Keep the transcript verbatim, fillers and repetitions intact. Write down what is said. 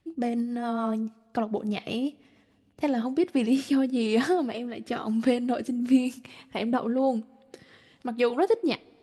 bên ờ, câu lạc bộ nhảy. Thế là không biết vì lý do gì á mà em lại chọn bên hội sinh viên, thì em đậu luôn. Mặc dù rất thích nhảy.